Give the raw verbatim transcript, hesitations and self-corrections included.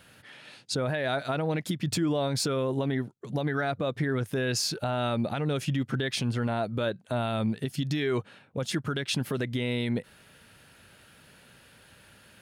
So, hey, I, I don't want to keep you too long. So let me let me wrap up here with this. Um, I don't know if you do predictions or not, but um, if you do, what's your prediction for the game?